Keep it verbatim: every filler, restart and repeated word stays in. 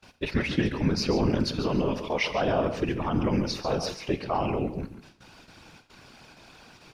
Ich möchte die Kommission, insbesondere Frau Schreyer, für die Behandlung des Falls Flekar loben.